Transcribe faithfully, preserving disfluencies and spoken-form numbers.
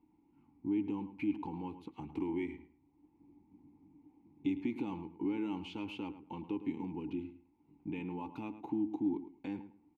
wey don peel comot and throway. E pick am, wear am sharp sharp on top im own body, then waka cool cool